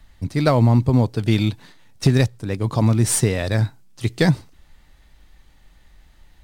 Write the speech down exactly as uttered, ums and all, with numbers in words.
til da, om man på en måte vil tilrettelegge og kanalisere trykket.